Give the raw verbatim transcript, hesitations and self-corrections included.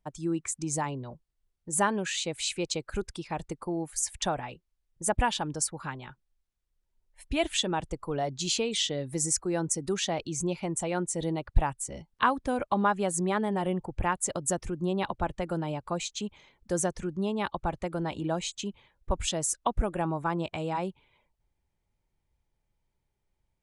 at U X designu. Zanurz się w świecie krótkich artykułów z wczoraj. Zapraszam do słuchania. W pierwszym artykule dzisiejszy, wyzyskujący duszę i zniechęcający rynek pracy, autor omawia zmianę na rynku pracy od zatrudnienia opartego na jakości do zatrudnienia opartego na ilości poprzez oprogramowanie A I.